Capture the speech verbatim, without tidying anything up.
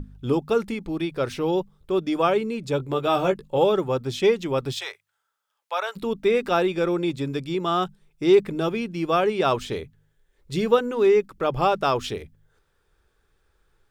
લોકલથી પૂરી કરશો તો દિવાળીની ઝગમગાહટ ઓર વધશે જ વધશે, પરંતુ તે કારીગરોની જિંદગીમાં એક નવી દિવાળી આવશે, જીવનનું એક પ્રભાત આવશે.